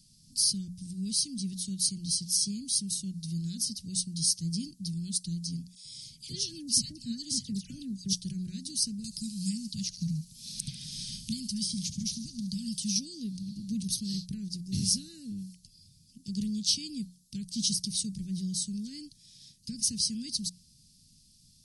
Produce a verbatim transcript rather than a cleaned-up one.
ЦАП восемь девятьсот семьдесят семь семьсот двенадцать восемьдесят один девяносто один. Или же написать на адрес электронной почты рамрадио собака мэйл точка ру. Леонид Васильевич, прошлый год был довольно тяжелый, будем смотреть правде в глаза, ограничения, практически все проводилось онлайн. Как со всем этим